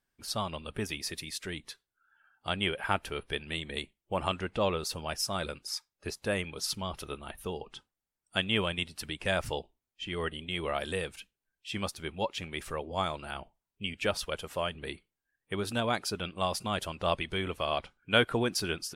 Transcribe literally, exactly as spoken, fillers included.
sun on the busy city street. I knew it had to have been Mimi. One hundred dollars for my silence. This dame was smarter than I thought. I knew I needed to be careful. She already knew where I lived. She must have been watching me for a while now, knew just where to find me. It was no accident last night on Derby Boulevard, no coincidence